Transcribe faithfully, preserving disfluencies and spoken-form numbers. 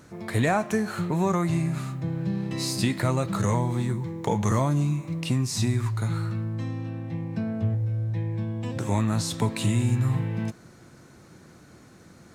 клятих ворогів, стікала кров'ю по броні кінцівках. Вона спокійно